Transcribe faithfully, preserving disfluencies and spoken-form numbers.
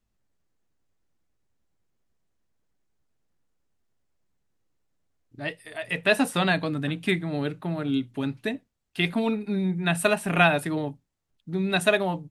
Hay- Está esa zona cuando tenéis que como ver como el puente, que es como un- una sala cerrada, así como una sala como